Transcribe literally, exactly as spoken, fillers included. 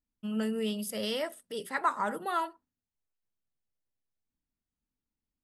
lời nguyền sẽ bị phá bỏ đúng không?